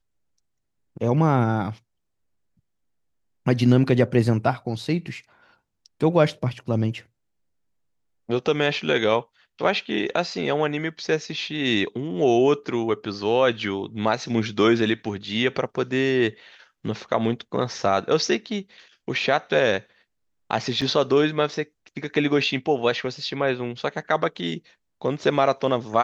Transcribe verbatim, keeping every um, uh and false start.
É uma, uma dinâmica de apresentar conceitos que eu gosto particularmente. Eu também acho legal. Eu acho que, assim, é um anime pra você assistir um ou outro episódio, no máximo uns dois ali por dia, pra poder não ficar muito cansado. Eu sei que o chato é assistir só dois, mas você fica aquele gostinho, pô, acho que vou assistir mais um. Só que acaba que quando você maratona